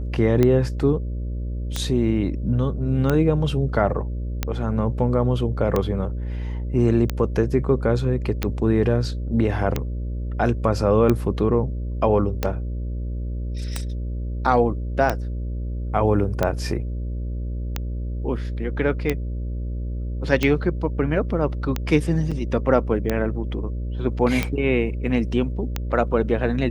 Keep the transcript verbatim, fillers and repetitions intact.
¿qué harías tú si no, no digamos un carro? O sea, no pongamos un carro, sino el hipotético caso de que tú pudieras viajar al pasado o al futuro a voluntad. A voluntad. A voluntad, sí. Uf, yo creo que, o sea, yo digo que por- primero, para, ¿qué se necesita para poder viajar al futuro? Se supone que en el tiempo, para poder viajar en el